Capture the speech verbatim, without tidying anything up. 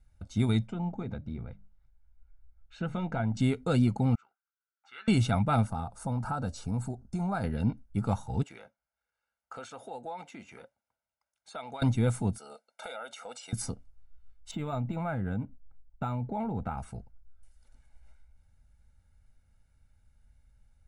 极为尊贵的地位，十分感激鄂邑公主，竭力想办法封她的情夫丁外人一个侯爵。可是霍光拒绝，上官爵父子退而求其次，希望丁外人当光禄大夫。